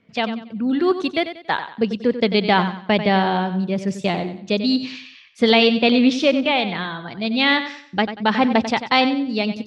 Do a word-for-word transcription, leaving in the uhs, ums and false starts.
macam dulu kita tak begitu terdedah pada media sosial. Jadi selain televisyen kan, uh, maknanya bahan bacaan yang kita